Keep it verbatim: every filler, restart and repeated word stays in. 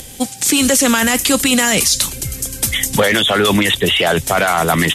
fin de semana, ¿qué opina de esto? Bueno, un saludo muy especial para la mesa